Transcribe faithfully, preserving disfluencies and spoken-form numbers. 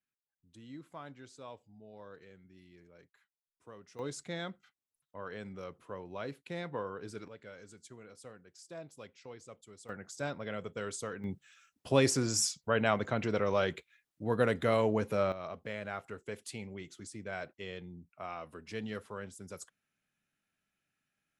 do you find yourself more in the like pro-choice camp or in the pro-life camp, or is it like a, is it to a certain extent, like choice up to a certain extent? Like I know that there are certain places right now in the country that are like, we're going to go with a, a ban after fifteen weeks. We see that in uh, Virginia, for instance. That's